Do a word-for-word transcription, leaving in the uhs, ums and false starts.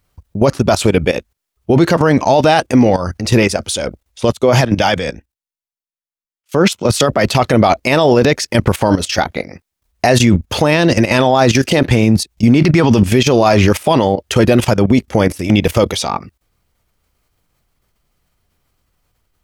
What's the best way to bid? We'll be covering all that and more in today's episode. So let's go ahead and dive in. First, let's start by talking about analytics and performance tracking. As you plan and analyze your campaigns, you need to be able to visualize your funnel to identify the weak points that you need to focus on.